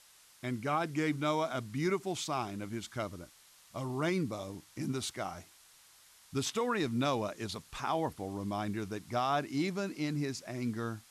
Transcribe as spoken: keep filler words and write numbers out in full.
And God gave Noah a beautiful sign of his covenant, a rainbow in the sky. The story of Noah is a powerful reminder that God, even in his anger,